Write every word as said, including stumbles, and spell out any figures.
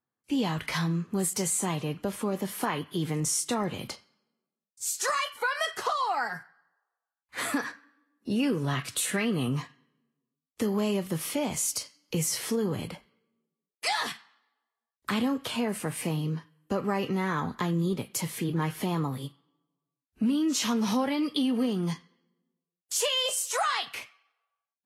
The outcome was decided before the fight even started. Strike from the core! You lack training. The way of the fist is fluid. Gah! I don't care for fame, but right now I need it to feed my family. Min Changhoren I Wing. Chi strike!